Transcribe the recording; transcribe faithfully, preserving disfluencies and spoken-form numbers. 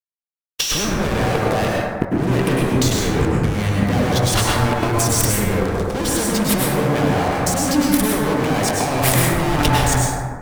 Shortly after that, we get into, and I was just highly unsustainable. There's seventeen-four guys, seventeen-four guys on